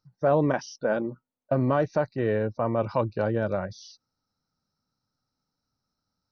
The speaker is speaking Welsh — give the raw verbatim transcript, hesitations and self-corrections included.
Fel mellten, ymaith ac ef am yr hogiau eraill.